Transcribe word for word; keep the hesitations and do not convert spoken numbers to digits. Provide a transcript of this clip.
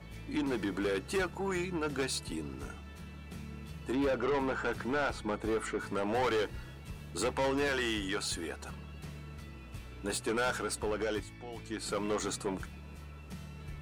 и на библиотеку, и на гостиную. Три огромных окна, смотревших на море, заполняли ее светом. На стенах располагались полки со множеством книг.